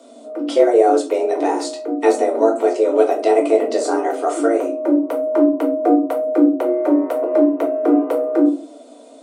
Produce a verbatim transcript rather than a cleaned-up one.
Curio's being the best, as they work with you with a dedicated designer for free.